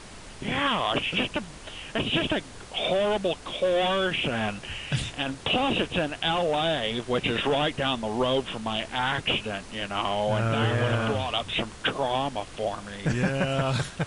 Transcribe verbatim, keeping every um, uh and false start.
Yeah, it's just a, it's just a horrible course, and and plus it's in L A, which is right down the road from my accident, you know, and oh, that yeah. would have brought up some trauma for me. Yeah.